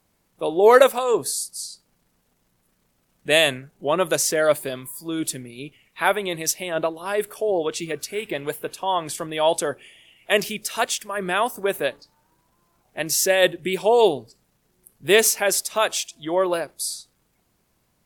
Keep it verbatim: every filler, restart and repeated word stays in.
the Lord of hosts. Then one of the seraphim flew to me, having in his hand a live coal which he had taken with the tongs from the altar, and he touched my mouth with it, and said, Behold, this has touched your lips.